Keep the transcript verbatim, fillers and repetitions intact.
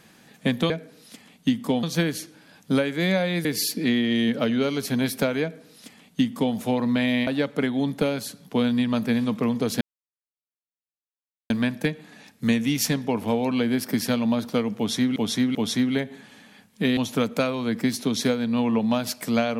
Entonces, y con, entonces la idea es eh, ayudarles en esta área, y conforme haya preguntas, pueden ir manteniendo preguntas en mente. Me dicen, por favor, la idea es que sea lo más claro posible. posible, posible. Eh, hemos tratado de que esto sea de nuevo lo más claro